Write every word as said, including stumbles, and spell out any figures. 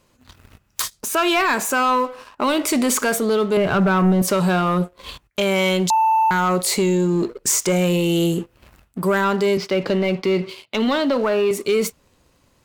so yeah, so I wanted to discuss a little bit about mental health and how to stay grounded, stay connected. And one of the ways is